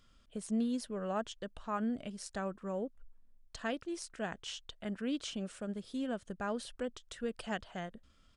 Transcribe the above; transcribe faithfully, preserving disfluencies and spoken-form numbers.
His knees were lodged upon a stout rope, tightly stretched and reaching from the heel of the bowsprit to a cathead.